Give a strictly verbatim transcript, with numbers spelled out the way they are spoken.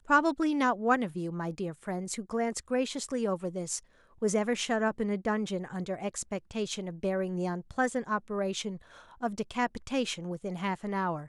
Probably not one of you, my dear friends, who glanced graciously over this was ever shut up in a dungeon under expectation of bearing the unpleasant operation of decapitation within half an hour.